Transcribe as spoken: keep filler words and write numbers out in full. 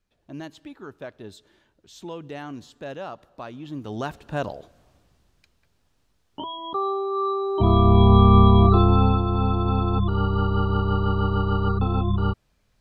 And that speaker effect is slowed down and sped up by using the left pedal.